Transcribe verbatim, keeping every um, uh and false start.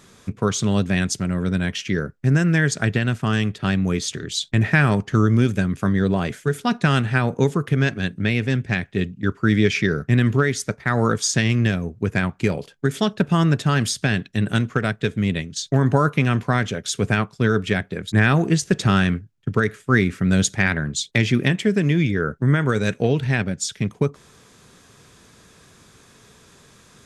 personal advancement over the next year. And then there's identifying time wasters and how to remove them from your life. Reflect on how overcommitment may have impacted your previous year and embrace the power of saying no without guilt. Reflect upon the time spent in unproductive meetings or embarking on projects without clear objectives. Now is the time to break free from those patterns. As you enter the new year, remember that old habits can quickly